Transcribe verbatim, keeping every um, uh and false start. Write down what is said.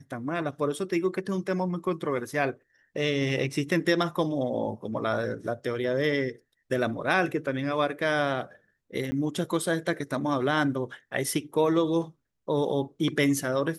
están malas. Por eso te digo que este es un tema muy controversial. Eh, existen temas como, como la, la teoría de, de la moral, que también abarca eh, muchas cosas estas que estamos hablando. Hay psicólogos o, o- y pensadores